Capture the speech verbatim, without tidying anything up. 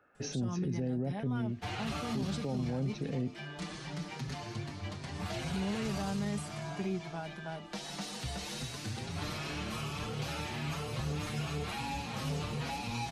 Distance is a reckoning from one to eight. nula jedanaest tri dva dva.